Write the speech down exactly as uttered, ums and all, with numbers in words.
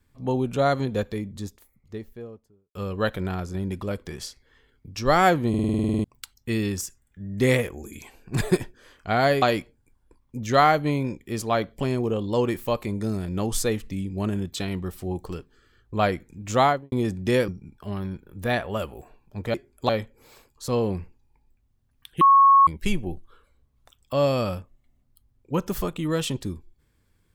But with driving, that they just they fail to uh, recognize and they neglect this. Driving is deadly. All right, like driving is like playing with a loaded fucking gun, no safety, one in the chamber, full clip. Like driving is dead on that level. Okay, like so. People, uh, what the fuck you rushing to?